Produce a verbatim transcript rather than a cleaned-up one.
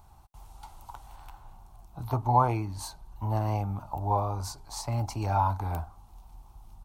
The boy's name was Santiago.